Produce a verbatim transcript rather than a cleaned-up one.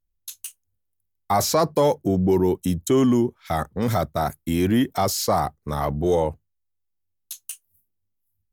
Asatọ ugboro itoolu ha nhata iri asaa na abụọ.